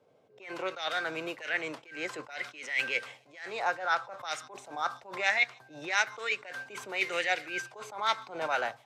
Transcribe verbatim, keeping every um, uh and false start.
केंद्रों द्वारा नवीनीकरण इनके लिए स्वीकार किए जाएंगे। यानी अगर आपका पासपोर्ट समाप्त हो गया है या तो इकतीस मई दो हज़ार बीस को समाप्त होने वाला है,